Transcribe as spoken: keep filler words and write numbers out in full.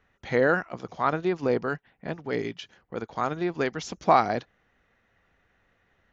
pair of the quantity of labor and wage, where the quantity of labor supplied